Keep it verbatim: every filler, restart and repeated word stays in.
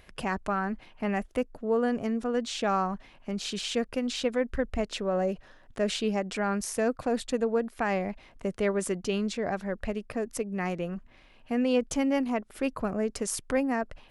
cap on and a thick woolen invalid shawl, and she shook and shivered perpetually, though she had drawn so close to the wood fire that there was a danger of her petticoats igniting, and the attendant had frequently to spring up